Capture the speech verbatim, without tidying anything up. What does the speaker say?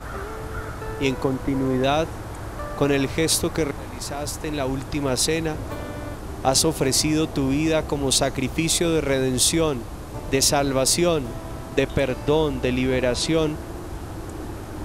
Y en continuidad con el gesto que realizaste en la última cena, has ofrecido tu vida como sacrificio de redención, de salvación, de perdón, de liberación,